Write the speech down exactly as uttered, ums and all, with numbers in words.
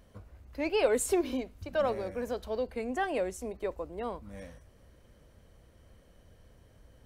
되게 열심히 뛰더라고요. 네. 그래서 저도 굉장히 열심히 뛰었거든요. 네.